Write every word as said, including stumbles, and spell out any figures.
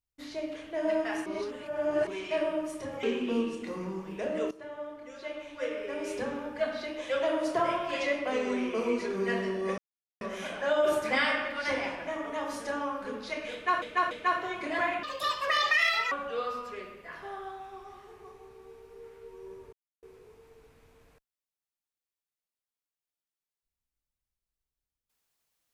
Shake those, those, those, those, shake those, stones, shake those, stones, shake my elbows. No stone, shake, no, no stone could shake, nothing, nothing, nothing could break. Go straight down.